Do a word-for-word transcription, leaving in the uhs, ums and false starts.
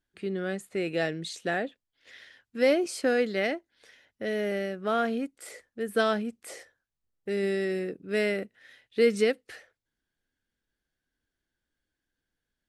Üniversiteye gelmişler ve şöyle, eee, Vahit ve Zahit, eee, ve Recep